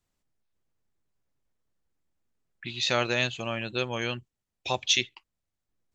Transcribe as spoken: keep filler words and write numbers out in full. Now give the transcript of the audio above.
Bilgisayarda en son oynadığım oyun P U B G.